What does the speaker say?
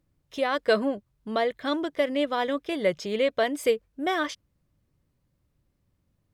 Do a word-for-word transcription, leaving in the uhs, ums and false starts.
क्या कहूँ, मलखम्ब करने वालों के लचीलेपन से मैं आश्चर्यचकित रह गया।